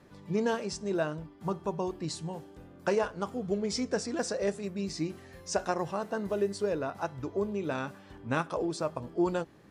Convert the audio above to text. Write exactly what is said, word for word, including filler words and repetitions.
ninais nilang magpabautismo. Kaya naku, bumisita sila sa F E B C sa Karuhatan, Valenzuela at doon nila nakausap ang unang